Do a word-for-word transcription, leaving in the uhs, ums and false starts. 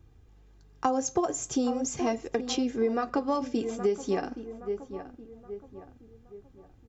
Our sports teams have achieved remarkable feats this year.